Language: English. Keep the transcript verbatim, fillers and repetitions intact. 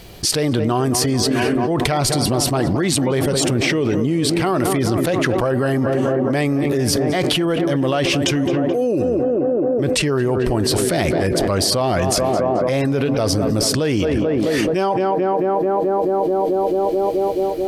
Standard nine says broadcasters must make reasonable efforts to ensure the news, current affairs and factual programming is accurate in relation to all material points of fact, that's both sides, and that it doesn't mislead. Now,